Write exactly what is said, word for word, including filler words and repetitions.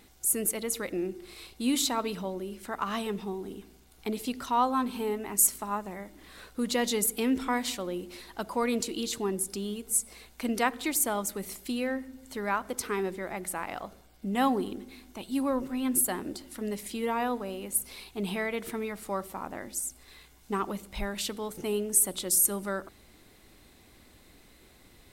since it is written, "You shall be holy, for I am holy." And if you call on him as Father, who judges impartially according to each one's deeds, conduct yourselves with fear throughout the time of your exile, knowing that you were ransomed from the futile ways inherited from your forefathers, not with perishable things such as silver